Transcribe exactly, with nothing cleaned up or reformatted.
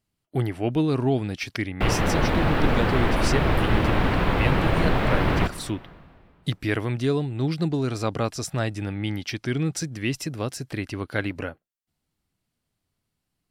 У него было ровно четыре месяца, чтобы подготовить все обвинительные документы и отправить их в суд. И первым делом нужно было разобраться с найденным мини четырнадцать двести двадцать третьего калибра.